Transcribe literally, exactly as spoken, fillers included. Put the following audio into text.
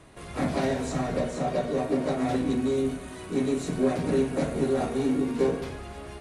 Apa yang sahabat-sahabat lakukan hari ini, ini sebuah perintah ilahi untuk